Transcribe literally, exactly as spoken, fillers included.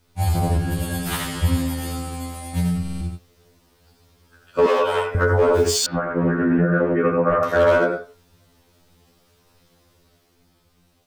Hello, everyone. This is Michael here. We don't know about